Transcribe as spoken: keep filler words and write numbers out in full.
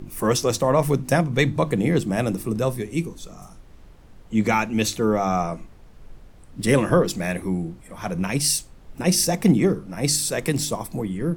First, let's start off with Tampa Bay Buccaneers, man, and the Philadelphia Eagles. Uh, you got Mister Uh, Jalen Hurts, man, who you know, had a nice, nice second year, nice second sophomore year.